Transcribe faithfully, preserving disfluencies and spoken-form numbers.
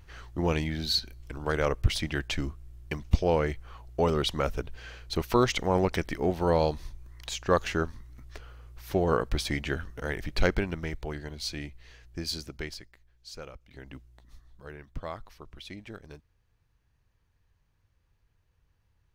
we want to use and write out a procedure to employ Euler's method. So first I want to look at the overall structure for a procedure. Alright, if you type it into Maple, you're going to see this is the basic setup. You're going to do write in proc for procedure, and then